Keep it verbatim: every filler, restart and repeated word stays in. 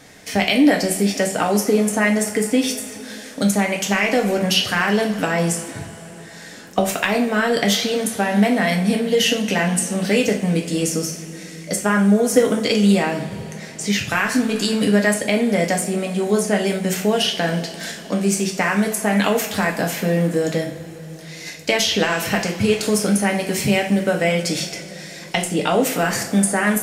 veränderte sich das Aussehen seines Gesichts und seine Kleider wurden strahlend weiß. Auf einmal erschienen zwei Männer in himmlischem Glanz und redeten mit Jesus. Es waren Mose und Elia. Sie sprachen mit ihm über das Ende, das ihm in Jerusalem bevorstand und wie sich damit sein Auftrag erfüllen würde. Der Schlaf hatte Petrus und seine Gefährten überwältigt. Als sie aufwachten, sahen